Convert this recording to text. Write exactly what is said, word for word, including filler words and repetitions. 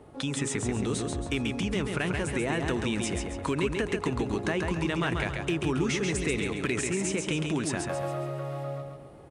quince segundos, emitida en franjas de alta audiencia. Conéctate con Bogotá y Cundinamarca. Evolution Stereo, presencia que impulsa.